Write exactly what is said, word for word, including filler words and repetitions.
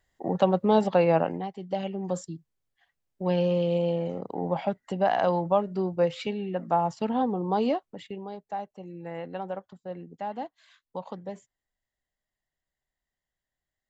وطماطمية صغيرة انها تديها لون بسيط. و... وبحط بقى، وبرضو بشيل بعصرها من المية، بشيل المية بتاعت ال- اللي انا ضربته في البتاع ده، واخد بس.